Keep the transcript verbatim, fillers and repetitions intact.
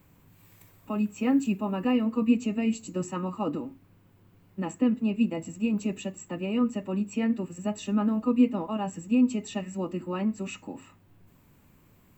Policjanci pomagają kobiecie wejść do samochodu. Następnie widać zdjęcie przedstawiające policjantów z zatrzymaną kobietą oraz zdjęcie trzech złotych łańcuszków.